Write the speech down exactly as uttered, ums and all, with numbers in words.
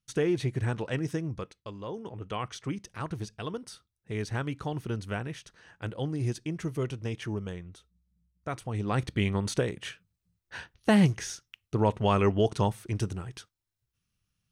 stage he could handle anything, but alone on a dark street, out of his element, his hammy confidence vanished, and only his introverted nature remained. That's why he liked being on stage. Thanks! The Rottweiler walked off into the night.